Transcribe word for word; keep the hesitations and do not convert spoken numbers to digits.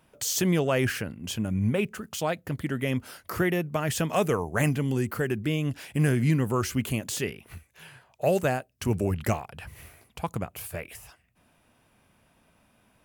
simulations in a Matrix-like computer game created by some other randomly created being in a universe we can't see. All that to avoid God. Talk about faith.